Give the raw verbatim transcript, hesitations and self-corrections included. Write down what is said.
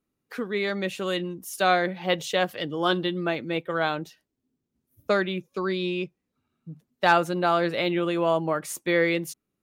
career Michelin star head chef in London might make around thirty-three thousand dollars annually, while a more experienced